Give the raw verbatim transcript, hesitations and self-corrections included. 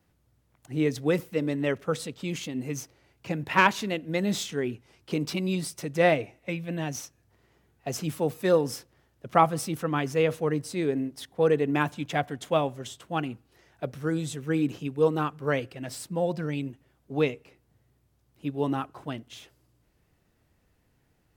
He is with them in their persecution. His compassionate ministry continues today, even as, as he fulfills the prophecy from Isaiah forty-two, and it's quoted in Matthew chapter twelve, verse twenty. A bruised reed he will not break, and a smoldering wick he will not quench.